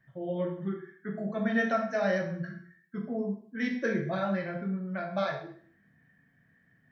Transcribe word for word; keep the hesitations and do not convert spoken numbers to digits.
โหคือคือกูก็ไม่ได้ตั้งใจอ่ะมึงคือคือกูรีบตื่นมากเลยนะคือมึงนัดบ่าย